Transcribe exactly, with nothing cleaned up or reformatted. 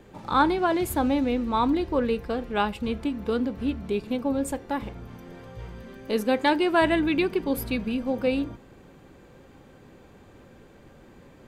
आने वाले समय में मामले को लेकर राजनीतिक द्वंद्व भी देखने को मिल सकता है। इस घटना के वायरल वीडियो की पुष्टि भी हो गई।